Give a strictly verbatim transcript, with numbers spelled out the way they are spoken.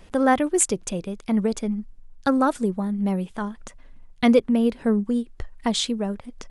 The letter was dictated and written, a lovely one, Mary thought, and it made her weep as she wrote it.